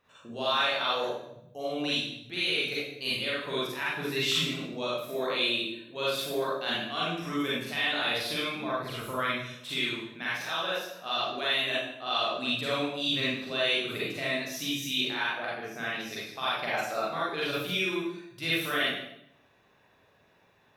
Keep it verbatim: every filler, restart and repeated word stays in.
why our only big, in air quotes, acquisition for a was for an unproven ten. I assume Mark is referring to Max Alvis, uh, when uh, we don't even play with a ten C C at Rapids ninety-six podcast. Uh, Mark, there's a few different